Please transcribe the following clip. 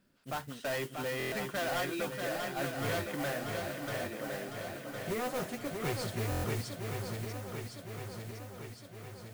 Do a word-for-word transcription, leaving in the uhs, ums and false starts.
Safely. Incredible. I look at it. I recommend it. He has a ticket.